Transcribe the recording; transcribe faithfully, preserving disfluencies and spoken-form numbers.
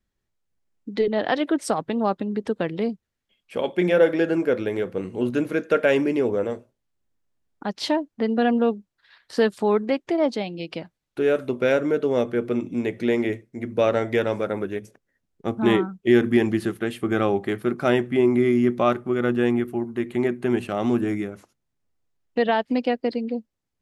Dinner, अरे कुछ shopping वॉपिंग भी तो कर ले। शॉपिंग यार अगले दिन कर लेंगे अपन, उस दिन फिर इतना टाइम ही नहीं होगा ना। अच्छा, दिन भर हम लोग सिर्फ फोर्ट देखते रह जाएंगे क्या? तो यार दोपहर में तो वहां पे अपन निकलेंगे कि बारह ग्यारह बारह बजे अपने हाँ। एयरबीएनबी से फ्रेश वगैरह होके फिर खाएं पियेंगे, ये पार्क वगैरह जाएंगे, फोर्ट देखेंगे, इतने में शाम हो जाएगी यार। फिर रात में क्या करेंगे?